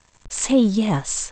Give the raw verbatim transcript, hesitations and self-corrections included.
Say yes.